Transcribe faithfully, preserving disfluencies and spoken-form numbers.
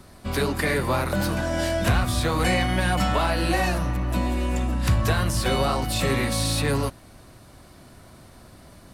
Бутылкой во рту, да все время болел, танцевал через силу.